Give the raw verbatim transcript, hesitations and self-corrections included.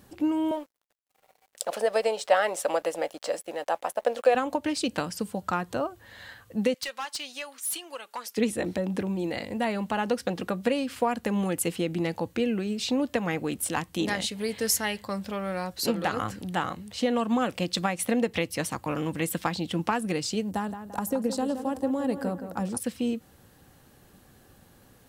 Nu... A fost nevoie de niște ani să mă dezmeticez din etapa asta, pentru că eram copleșită, sufocată de ceva ce eu singură construisem pentru mine. Da, e un paradox, pentru că vrei foarte mult să fie bine copilului și nu te mai uiți la tine. Da, și vrei tu să ai controlul absolut. Da, da. Și e normal că e ceva extrem de prețios acolo, nu vrei să faci niciun pas greșit, dar da, da, asta e o greșeală foarte mare, că ajungi să fii